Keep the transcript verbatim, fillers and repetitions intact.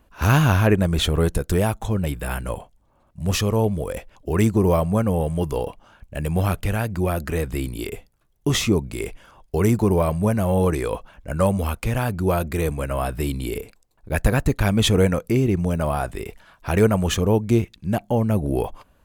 Haha harĩ na mĩcoro ĩtatũ ya kona ithano. Mũcoro ũmwe ũrĩ igũrũ wa mwena wa ũmotho na nĩ mũhake rangi wa grey thĩinĩ. Ũcio ũngĩ ũrĩ igũrũ wa mwena wa ũrĩo na no mũhake rangi wa grey mwena wa thĩinĩ. Gatagatĩ ka mĩcoro ĩno ĩrĩ mwena wa thĩ harĩ ona mũcoro ũngĩ na onaguo